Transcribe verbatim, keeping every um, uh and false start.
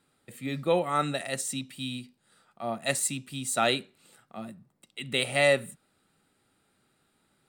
if you go on the S C P uh, S C P site, uh, they have